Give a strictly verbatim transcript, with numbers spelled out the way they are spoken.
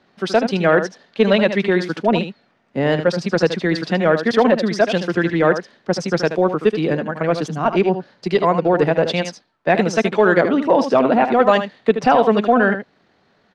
for seventeen yards. Caden Lang had three carries for twenty. And Preston Seacrest had two carries for ten yards. Pierce Rowan had two receptions for thirty-three yards. Preston Seacrest had four for fifty. And Martin County West just not able to get on the board. They had that chance back in the second quarter. Got really close down to the half-yard line. Could tell from the corner